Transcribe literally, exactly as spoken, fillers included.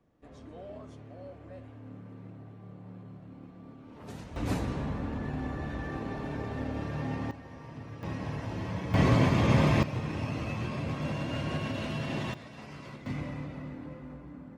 It's yours already.